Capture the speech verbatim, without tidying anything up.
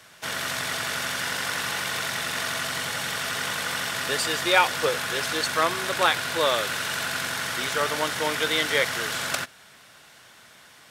This is the output. This is from the black plug. These are the ones going to the injectors.